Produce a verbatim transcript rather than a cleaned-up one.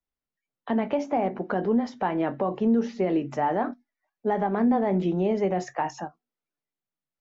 En aquesta època d'una Espanya poc industrialitzada, la demanda d'enginyers era escassa.